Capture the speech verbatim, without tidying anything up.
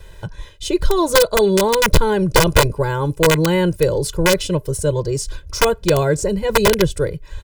She calls it a long-time dumping ground for landfills, correctional facilities, truck yards, and heavy industry.